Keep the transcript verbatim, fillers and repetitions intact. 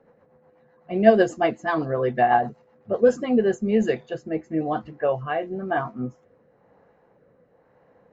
I know this might sound really bad, but listening to this music just makes me want to go hide in the mountains.